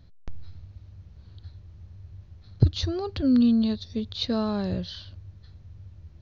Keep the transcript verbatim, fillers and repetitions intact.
почему ты мне не отвечаешь